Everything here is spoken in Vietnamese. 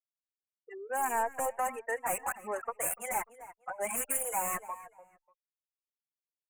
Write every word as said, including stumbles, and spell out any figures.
Tôi tôi thì tôi thấy mọi người có vẻ như là mọi người hay đi làm